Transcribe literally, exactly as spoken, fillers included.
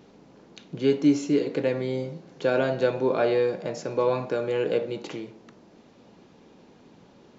J T C Academy Jalan Jambu Ayer and Sembawang Terminal Avenue three